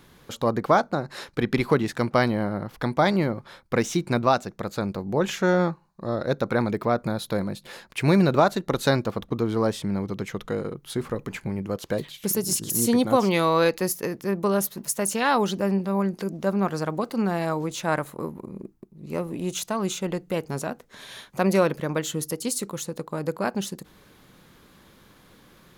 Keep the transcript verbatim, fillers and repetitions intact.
что адекватно при переходе из компании в компанию просить на двадцать процентов больше, это прям адекватная стоимость. Почему именно двадцать процентов? Откуда взялась именно вот эта четкая цифра? Почему не двадцать пять процентов? По статистике не помню. Это, это была статья уже довольно давно разработанная у эйч ар. Я ее читала еще лет пять назад. Там делали прям большую статистику, что такое адекватно, что это...